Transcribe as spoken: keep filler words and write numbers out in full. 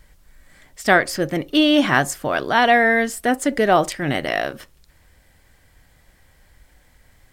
Starts with an E, has four letters. That's a good alternative.